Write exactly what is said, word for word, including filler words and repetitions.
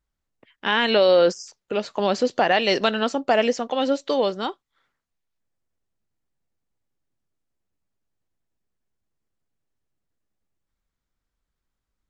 Ah, los, los, como esos parales. Bueno, no son parales, son como esos tubos, ¿no?